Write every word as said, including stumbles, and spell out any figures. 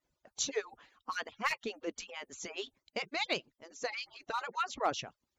to on hacking the D N C, admitting and saying he thought it was Russia.